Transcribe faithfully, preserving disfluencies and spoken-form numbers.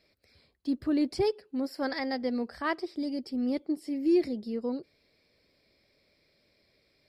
Die Politik muss von einer demokratisch legitimierten Zivilregierung